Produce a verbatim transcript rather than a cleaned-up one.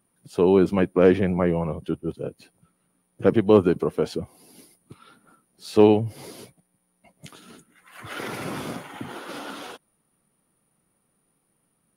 So it's my pleasure and my honor to do that. Happy birthday, Professor. So,